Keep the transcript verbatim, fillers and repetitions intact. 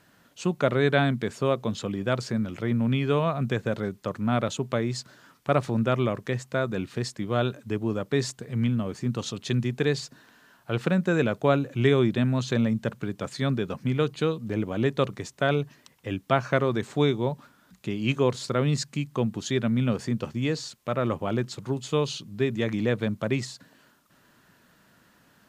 Su carrera empezó a consolidarse en el Reino Unido antes de retornar a su país para fundar la orquesta del Festival de Budapest en mil novecientos ochenta y tres, al frente de la cual le oiremos en la interpretación de dos mil ocho del ballet orquestal El pájaro de fuego, que Igor Stravinsky compusiera en mil novecientos diez para los ballets rusos de Diaghilev en París.